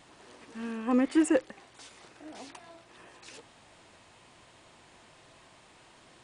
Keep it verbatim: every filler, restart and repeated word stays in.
Uh, how much is it?